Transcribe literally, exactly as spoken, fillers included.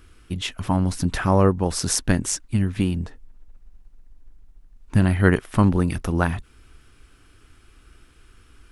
age of almost intolerable suspense intervened. Then I heard it fumbling at the latch.